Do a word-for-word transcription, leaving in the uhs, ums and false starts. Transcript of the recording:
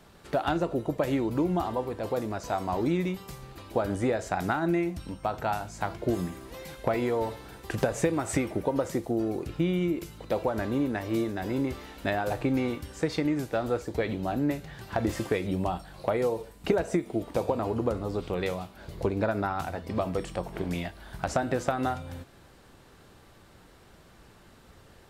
Tutaanza kukupa hii huduma ambapo itakuwa ni masaa mawili kuanzia saa nane mpaka saa kumi. Kwa hiyo tutasema siku kwamba siku hii kutakuwa na nini na hii na nini, na lakini session hizi zitaanza siku ya Jumanne hadi siku ya Ijumaa. Kwa hiyo kila siku kutakuwa na huduma zinazotolewa kulingana na ratiba ambayo tutakutumia. Asante sana.